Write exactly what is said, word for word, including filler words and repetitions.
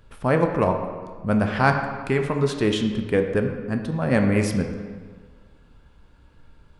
Five o'clock, when the hack came from the station to get them, and to my amazement,